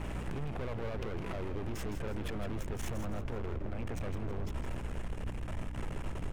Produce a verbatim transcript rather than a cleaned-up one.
Primii colaboratori ai revistei tradiționaliste Semănătorul, înainte să ajungă